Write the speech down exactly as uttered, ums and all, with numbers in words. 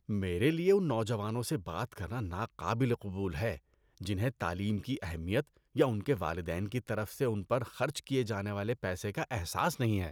میرے لیے ان نوجوانوں سے بات کرنا ناقابل قبول ہے جنہیں تعلیم کی اہمیت یا ان کے والدین کی طرف سے ان پر خرچ کیے جانے والے پیسے کا احساس نہیں ہے۔